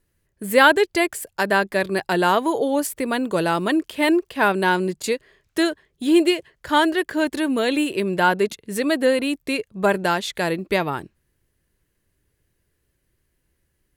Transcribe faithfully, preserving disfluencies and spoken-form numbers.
زِیٛادٕ ٹیکس ادا کرنہٕ علاوٕ اوس تِمن غۄلامن کھٮ۪ن کھٮ۪اناونٕچہِ تہٕ یِہنٛدِ خانٛدرٕ خٲطرٕ مٲلی اِمدادٕچ ذِمہٕ دٲری تہِ برداشت کرٕنۍ پٮ۪وان۔